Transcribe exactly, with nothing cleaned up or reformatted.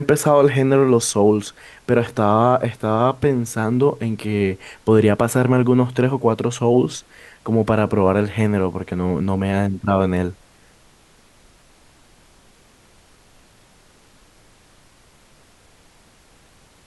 empezado el género de los Souls, pero estaba, estaba pensando en que podría pasarme algunos tres o cuatro Souls como para probar el género, porque no, no me ha entrado en él.